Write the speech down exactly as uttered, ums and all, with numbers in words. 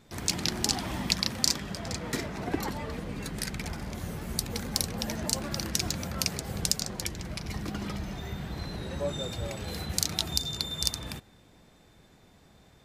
बहुत अच्छा